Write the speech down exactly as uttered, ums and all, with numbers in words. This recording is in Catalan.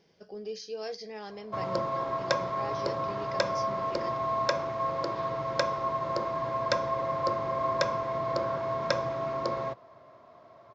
La condició és generalment benigna i l'hemorràgia clínicament significativa.